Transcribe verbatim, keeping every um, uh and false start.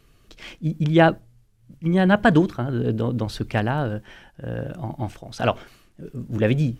Il y a, il n'y en a pas d'autres hein, dans, dans ce cas-là euh, en, en France. Alors, vous l'avez dit,